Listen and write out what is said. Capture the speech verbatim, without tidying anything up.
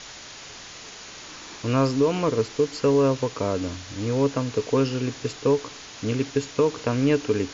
у нас дома растут целые авокадо у него там такой же лепесток не лепесток там нету